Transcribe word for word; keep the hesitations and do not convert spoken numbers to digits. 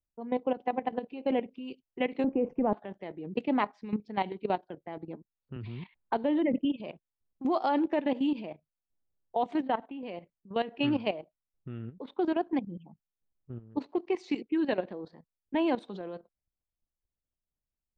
तो मेरे को लगता है बट अगर कि अगर लड़की लड़कियों के केस की बात करते हैं अभी हम, ठीक है, मैक्सिमम सिनेरियो की बात करते हैं अभी हम। हम्म अगर जो लड़की है वो अर्न कर रही है, ऑफिस जाती है, वर्किंग हम्म है, हम्म उसको जरूरत नहीं है। हम्म उसको किस चीज क्यों जरूरत है? उसे नहीं है उसको जरूरत।